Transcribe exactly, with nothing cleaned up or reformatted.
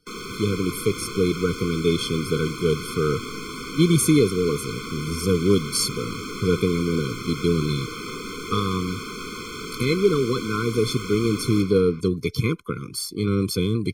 Do you have any fixed blade recommendations that are good for E D C as well as that? This is a wood swim, because I think I'm going to be doing that. Um, and, you know, what knives I should bring into the, the, the campgrounds, you know what I'm saying?